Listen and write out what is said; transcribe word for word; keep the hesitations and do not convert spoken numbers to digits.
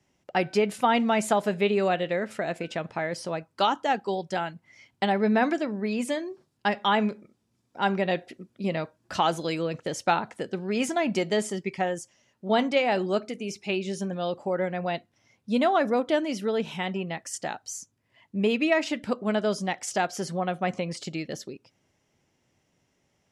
I did find myself a video editor for F H Empires, so I got that goal done. And I remember the reason I, I'm I'm gonna you know causally link this back. That the reason I did this is because one day I looked at these pages in the middle quarter and I went, you know, I wrote down these really handy next steps. Maybe I should put one of those next steps as one of my things to do this week.